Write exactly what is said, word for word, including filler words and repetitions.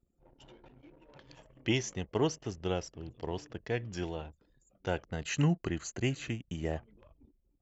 Песня «Просто здравствуй, просто как дела?» Так начну при встрече я.